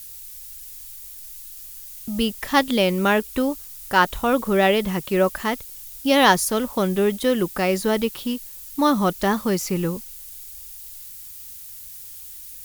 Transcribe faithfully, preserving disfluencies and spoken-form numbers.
বিখ্যাত লেণ্ডমাৰ্কটো কাঠৰ ঘোঁৰাৰে ঢাকি ৰখাত ইয়াৰ আচল সৌন্দৰ্য লুকাই যোৱা দেখি মই হতাশ হৈছিলোঁ।